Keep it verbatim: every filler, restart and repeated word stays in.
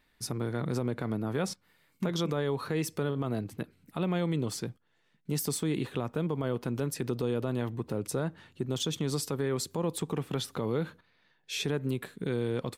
Zamykamy nawias. Także dają hejs permanentny, ale mają minusy. Nie stosuję ich latem, bo mają tendencję do dojadania w butelce. Jednocześnie zostawiają sporo cukrów resztkowych. Średnik y, od